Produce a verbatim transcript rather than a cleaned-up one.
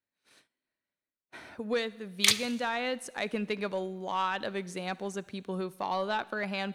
With vegan diets, I can think of a lot of examples of people who follow that for a handful